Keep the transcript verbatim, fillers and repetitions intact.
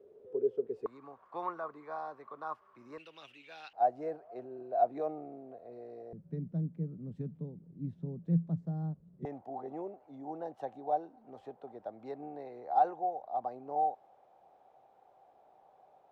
Por eso que seguimos con la brigada de CONAF pidiendo más brigadas. Ayer el avión eh, Ten Tanker, ¿no es cierto?, hizo tres pasadas en Pugueñún y una en Chaquihual, ¿no es cierto?, que también eh, algo amainó